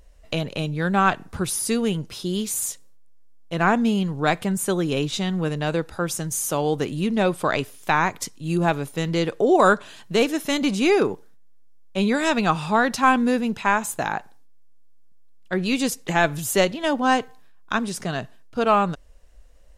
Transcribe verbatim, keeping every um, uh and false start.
and, and you're not pursuing peace, and I mean reconciliation with another person's soul that you know for a fact you have offended or they've offended you, and you're having a hard time moving past that, or you just have said, you know what, I'm just going to put on